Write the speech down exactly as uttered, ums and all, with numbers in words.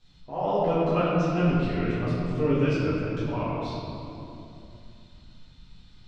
All but gluttons and epicures must prefer this method to ours.